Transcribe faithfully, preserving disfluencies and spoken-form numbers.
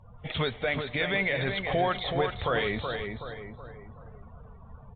with thanksgiving and his courts with praise.